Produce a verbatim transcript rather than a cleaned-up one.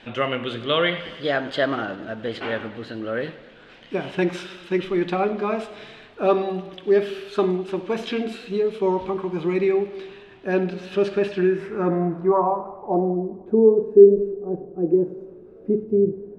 Drum in Booze and Glory. Yeah, I'm chairman. I basically have a Booze and Glory. Yeah, thanks. Thanks for your time, guys. Um, we have some some questions here for Punk Rockers Radio, and the first question is: um, you are on tour since I, I guess fifteen